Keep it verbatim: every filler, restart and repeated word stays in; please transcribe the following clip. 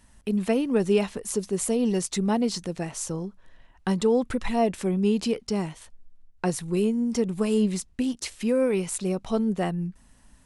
In vain were the efforts of the sailors to manage the vessel, and all prepared for immediate death, as wind and waves beat furiously upon them.